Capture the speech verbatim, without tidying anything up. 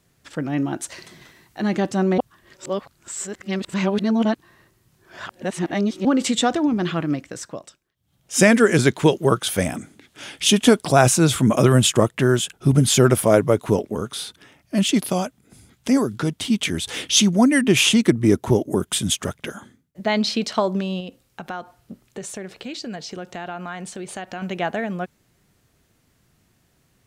for nine months. And I got done making I want to teach other women how to make this quilt. Sandra is a QuiltWorks fan. She took classes from other instructors who've been certified by QuiltWorks, and she thought they were good teachers. She wondered if she could be a QuiltWorks instructor. Then she told me about this certification that she looked at online, so we sat down together and looked.